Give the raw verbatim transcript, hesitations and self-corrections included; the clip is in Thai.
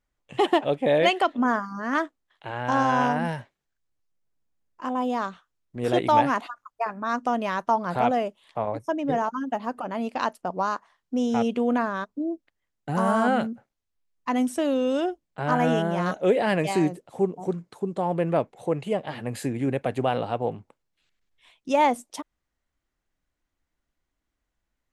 โอเคเล่นกับหมาอ่เอ่อาอะไรอ่ะมีอะไรอีกไหมคือตองอ่ะทำหลายอย่างมากตอนเนี้ยตองครับ อ่ะก็เลยอ๋อไม่ค่อยมีเวลาว่างแต่ถ้าก่อนหน้านี้ก็อาจจะแบบว่ามีครับดูหนังอ่อ่าอ่านหนังสืออ่าอะไรอย่างเงี้ย เอ้ยอ่านหนังสือ yes คุณคุณคุณตองเป็นแบบคนที่ยังอ่านหนังสืออยู่ในปัจจุบันเหรอครับผม yes